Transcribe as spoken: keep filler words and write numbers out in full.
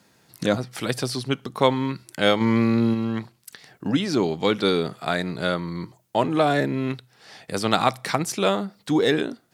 Ja. Vielleicht hast du es mitbekommen. Ähm, Rezo wollte ein ähm, Online, ja, so eine Art Kanzler-Duell